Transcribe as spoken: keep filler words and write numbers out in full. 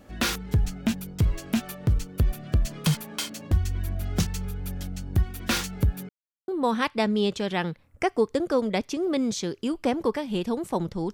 Mohammad Damir cho rằng các cuộc tấn công đã chứng minh sự yếu kém của các hệ thống phòng thủ